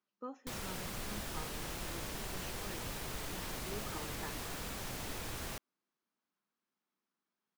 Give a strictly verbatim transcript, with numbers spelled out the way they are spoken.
Both his mother and father were English origin and had blue-collar backgrounds.